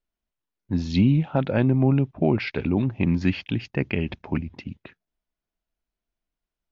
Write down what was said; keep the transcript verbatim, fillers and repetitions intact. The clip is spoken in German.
Sie hat eine Monopolstellung hinsichtlich der Geldpolitik.